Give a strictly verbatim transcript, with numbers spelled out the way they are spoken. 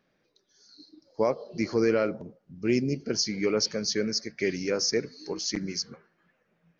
Quake dijo del álbum: "Britney persiguió las canciones que quería hacer por sí misma.